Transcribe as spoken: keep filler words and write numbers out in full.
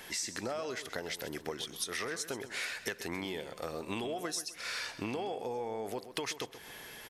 сигналы, что, конечно, они пользуются жестами. Это не новость, но вот то, что